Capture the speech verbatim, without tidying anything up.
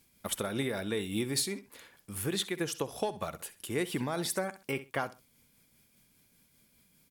Αυστραλία, λέει η είδηση, βρίσκεται στο Χόμπαρτ και έχει μάλιστα εκατό